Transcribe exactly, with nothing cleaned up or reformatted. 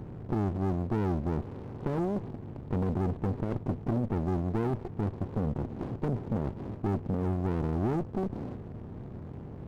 três vezes dois é seis, também podemos pensar que trinta vezes dois é sessenta. Portanto, somar oito mais zero é oito,